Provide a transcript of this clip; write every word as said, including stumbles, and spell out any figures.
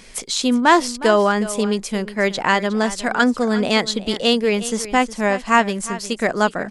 She must go on seeming to encourage Adam, lest her uncle and aunt should be angry and suspect her of having some secret lover.